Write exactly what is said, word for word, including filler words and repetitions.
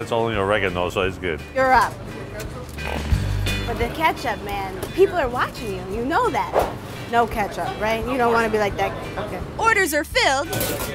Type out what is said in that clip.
It's only oregano, so it's good. You're up. But the ketchup, man, people are watching you. You know that. No ketchup, right? You don't want to be like that. Okay. Orders are filled.